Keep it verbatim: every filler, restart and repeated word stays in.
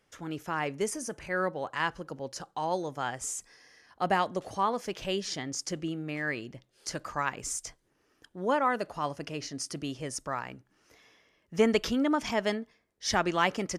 twenty-five. This is a parable applicable to all of us about the qualifications to be married to Christ. What are the qualifications to be his bride? Then the kingdom of heaven shall be likened to